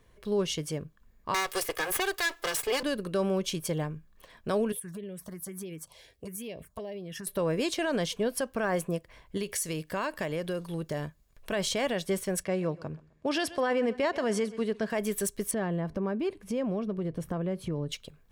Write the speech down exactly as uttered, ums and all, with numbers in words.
площади, а после концерта проследует к дому учителя на улицу Вильнюс тридцать девять, где в половине шестого вечера начнется праздник Ликсвейка Каледуя Глутя. Прощай, рождественская елка. Уже с половины пятого здесь будет находиться специальный автомобиль, где можно будет оставлять елочки.